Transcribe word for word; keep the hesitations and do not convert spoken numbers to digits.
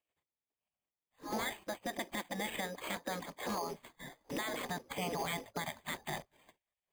More specific definitions have been proposed. Management paid with but acceptance.